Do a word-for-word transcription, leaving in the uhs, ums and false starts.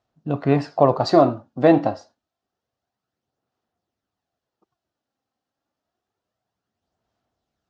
Lo que es colocación, ventas.